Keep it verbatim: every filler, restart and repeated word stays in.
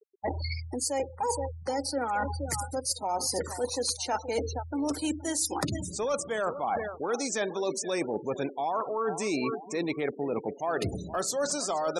and say, oh, that's an R. Let's toss it. Let's just chuck it, and we'll keep this one. So let's verify. Were these envelopes labeled with an R or a D to indicate a political party? Our sources are the